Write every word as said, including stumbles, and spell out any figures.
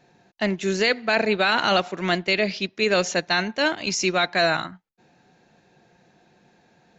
En Josep va arribar a la Formentera hippy dels setanta i s'hi va quedar.